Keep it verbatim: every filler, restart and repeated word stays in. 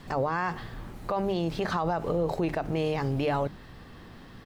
แต่ว่าก็มีที่เขาแบบเออคุยกับเมย์อย่างเดียว